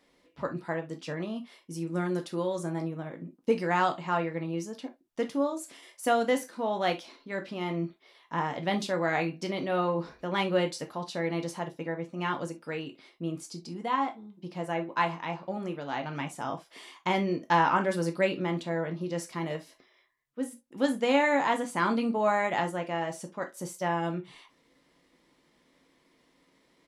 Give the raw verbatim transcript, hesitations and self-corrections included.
important part of the journey is you learn the tools and then you learn, figure out how you're going to use the, tr- the tools. So this whole like European uh, adventure where I didn't know the language, the culture, and I just had to figure everything out was a great means to do that because I, I, I only relied on myself. And uh, Anders was a great mentor, and he just kind of was, was there as a sounding board, as like a support system.